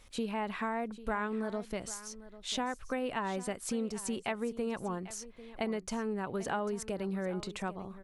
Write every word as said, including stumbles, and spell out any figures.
She had hard, brown little fists, sharp gray eyes that seemed to see everything at once, and a tongue that was always getting her into trouble.